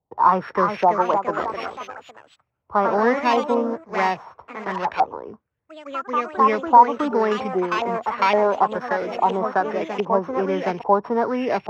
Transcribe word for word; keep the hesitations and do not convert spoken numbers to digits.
I still struggle with the most. Prioritizing rest and recovery. We are probably going to do entire episodes on this subject because it is unfortunately a